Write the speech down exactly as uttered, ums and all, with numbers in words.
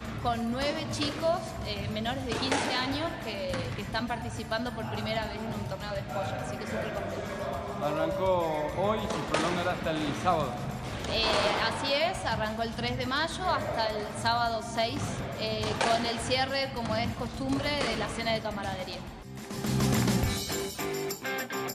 Con nueve chicos eh, menores de quince años que, que están participando por primera vez en un torneo de squash, así que súper contento. Arrancó hoy y se prolongará hasta el sábado. Eh, así es, arrancó el tres de mayo hasta el sábado seis, eh, con el cierre, como es costumbre, de la cena de camaradería.